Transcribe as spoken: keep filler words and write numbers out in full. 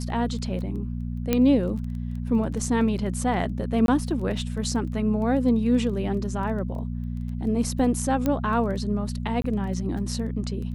agitating. They knew, from what the Samite had said, that they must have wished for something more than usually undesirable, and they spent several hours in most agonizing uncertainty.